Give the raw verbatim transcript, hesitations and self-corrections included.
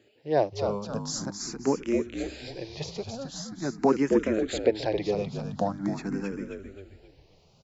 Yeah, yeah. So that's that's board games and just, just yeah, board games we can spend time together, bond with each other. That way.